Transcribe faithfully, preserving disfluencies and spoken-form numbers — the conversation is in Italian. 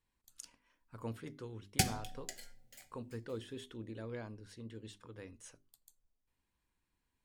A conflitto ultimato, completò i suoi studi laureandosi in giurisprudenza.